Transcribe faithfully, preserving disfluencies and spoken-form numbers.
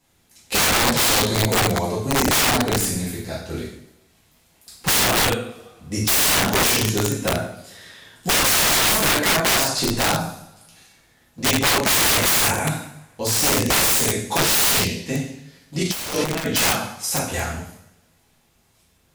che hanno risolto in quel modo, quindi diciamo quel significato lì. Poi diciamo scienziosità vuol dire la nostra capacità di poter, ossia di essere cosciente di ciò che noi già sappiamo.